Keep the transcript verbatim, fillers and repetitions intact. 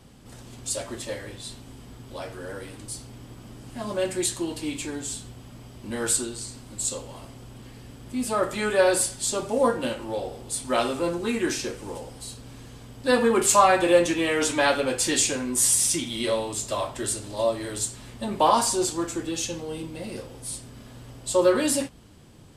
secretaries, librarians, elementary school teachers, nurses, and so on. These are viewed as subordinate roles rather than leadership roles. Then we would find that engineers, mathematicians, C E Os, doctors, and lawyers, and bosses were traditionally males. So there is a